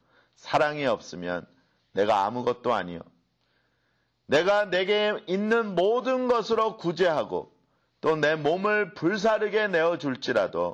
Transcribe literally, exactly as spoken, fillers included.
사랑이 없으면 내가 아무것도 아니요. 내가 내게 있는 모든 것으로 구제하고 또 내 몸을 불사르게 내어줄지라도